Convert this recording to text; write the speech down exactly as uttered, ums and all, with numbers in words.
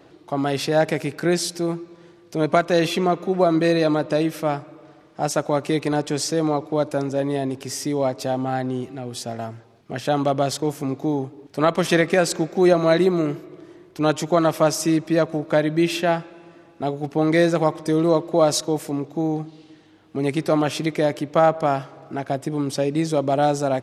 Kwa maisha yake ya Kikristo tumepata heshima kubwa mbele ya mataifa, hasa kwa kile kinachosemwa kuwa Tanzania ni kisiwa cha amani na usalama. Mashamba Baba Askofu Mkuu, tunaposherehekea sikukuu ya mwalimu, tunachukua nafasi pia kukukaribisha na kukupongeza kwa kuteuliwa kuwa askofu mkuu, mwenyekiti wa mashirika ya kipapa na katibu msaidizi wa baraza la